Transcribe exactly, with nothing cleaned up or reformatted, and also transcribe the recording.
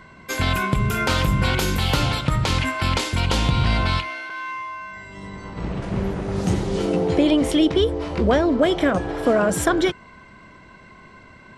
Feeling sleepy? Well, wake up for our subject.